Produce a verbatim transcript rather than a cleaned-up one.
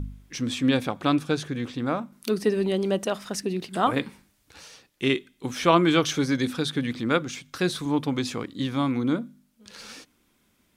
je me suis mis à faire plein de fresques du climat. Donc, tu es devenu animateur fresques du climat. Oui. Et au fur et à mesure que je faisais des fresques du climat, je suis très souvent tombé sur Yvain Mouneux.